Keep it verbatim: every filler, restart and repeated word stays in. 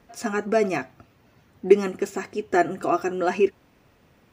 sangat banyak. Dengan kesakitan engkau akan melahirkan